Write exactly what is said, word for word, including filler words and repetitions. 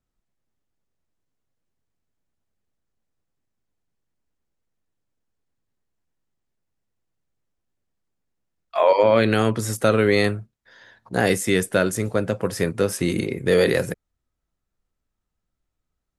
Ay, no, pues está re bien. Ay, sí, está al cincuenta por ciento, sí deberías de.